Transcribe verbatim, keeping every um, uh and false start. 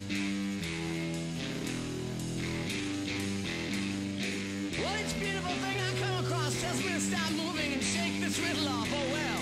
Well, each beautiful thing I come across tells me to stop moving and shake this riddle off. Oh well.